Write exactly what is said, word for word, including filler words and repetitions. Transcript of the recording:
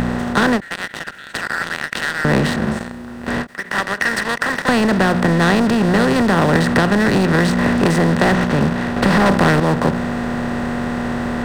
unimaginable to earlier generations. Republicans will complain about the ninety million dollars Governor Evers is investing to help our local